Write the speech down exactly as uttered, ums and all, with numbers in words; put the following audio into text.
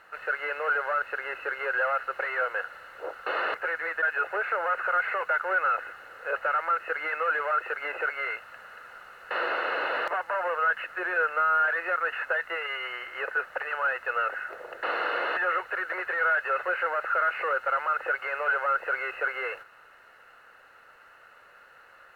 Сергей ноль, Иван, Сергей, Сергей, для вас на приеме. три Дмитрий один, слышим вас хорошо, как вы нас? Это Роман, Сергей ноль, Иван, Сергей, Сергей. Попробуем на четыре, на резервной частоте, если принимаете нас. Жук три Дмитрий радио, слышим вас хорошо, это Роман, Сергей ноль, Иван, Сергей, Сергей.